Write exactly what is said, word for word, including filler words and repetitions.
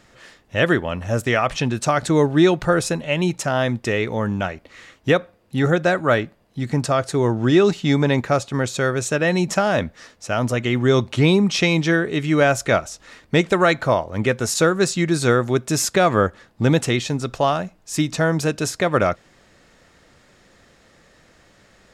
Everyone has the option to talk to a real person anytime, day or night. Yep, you heard that right. You can talk to a real human in customer service at any time. Sounds like a real game changer if you ask us. Make the right call and get the service you deserve with Discover. Limitations apply. See terms at discover dot com.